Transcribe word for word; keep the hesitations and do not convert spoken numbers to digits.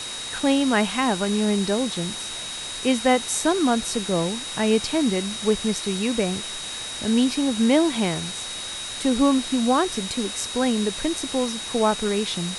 claim I have on your indulgence is that some months ago I attended, with Mister Ewbank, a meeting of mill hands, to whom he wanted to explain the principles of cooperation